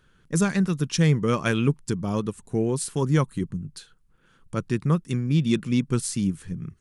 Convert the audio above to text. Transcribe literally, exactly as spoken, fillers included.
As I entered the chamber, I looked about, of course, for the occupant, but did not immediately perceive him.